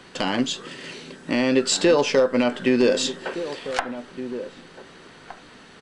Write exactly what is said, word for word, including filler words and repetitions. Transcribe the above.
times, and it's still sharp enough to do this.